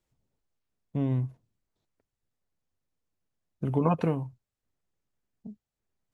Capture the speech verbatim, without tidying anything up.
Mm, ¿algún otro?